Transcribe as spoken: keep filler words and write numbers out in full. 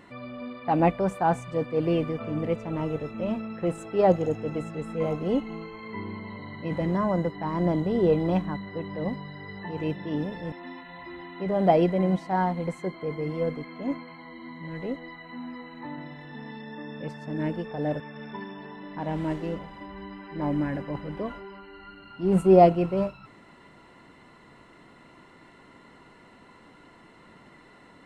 Tomato sauce ಜೊತೆಲಿ ಇದು ತಿಂದರೆ ಚೆನ್ನಾಗಿರುತ್ತೆ, ಕ್ರಿಸ್ಪಿಯಾಗಿರುತ್ತೆ ಬಿಸಿ ಬಿಸಿಯಾಗಿ. ಇದನ್ನು ಒಂದು ಪ್ಯಾನಲ್ಲಿ ಎಣ್ಣೆ ಹಾಕಿಬಿಟ್ಟು ಈ ರೀತಿ ಇದೊಂದು ಐದು ನಿಮಿಷ ಹಿಡಿಸುತ್ತೆ ಬೇಯೋದಕ್ಕೆ. ನೋಡಿ ಎಷ್ಟು ಚೆನ್ನಾಗಿ ಕಲರ್, ಆರಾಮಾಗಿ ನಾವು ಮಾಡಬಹುದು, ಈಸಿಯಾಗಿದೆ.